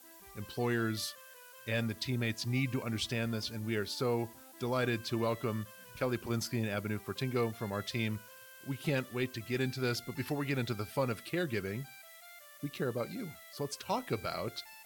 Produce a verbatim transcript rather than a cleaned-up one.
employers and the teammates need to understand this. And we are so delighted to welcome Kelly Polinsky and Abhinu Fortingo from our team. We can't wait to get into this. But before we get into the fun of caregiving, we care about you. So let's talk about